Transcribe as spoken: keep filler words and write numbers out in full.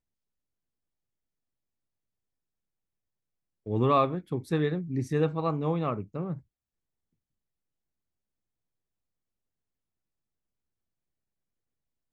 Olur abi, çok severim. Lisede falan ne oynardık değil mi?